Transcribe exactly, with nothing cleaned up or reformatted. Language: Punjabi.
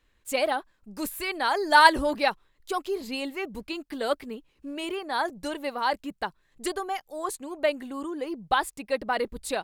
ਚਿਹਰਾ ਗੁੱਸੇ ਨਾਲ ਲਾਲ ਹੋ ਗਿਆ ਕਿਉਂਕਿ ਰੇਲਵੇ ਬੁਕਿੰਗ ਕਲਰਕ ਨੇ ਮੇਰੇ ਨਾਲ ਦੁਰਵਿਵਹਾਰ ਕੀਤਾ ਜਦੋਂ ਮੈਂ ਉਸ ਨੂੰ ਬੈਂਗਲੁਰੂ ਲਈ ਬੱਸ ਟਿਕਟ ਬਾਰੇ ਪੁੱਛਿਆ।